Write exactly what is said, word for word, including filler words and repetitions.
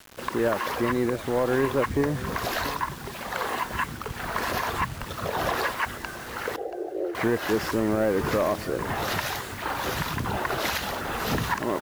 See how skinny this water is up here? Drift this thing right across it.